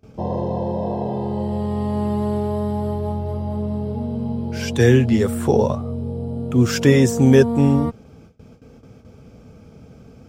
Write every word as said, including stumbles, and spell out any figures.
Stell dir vor, du stehst mitten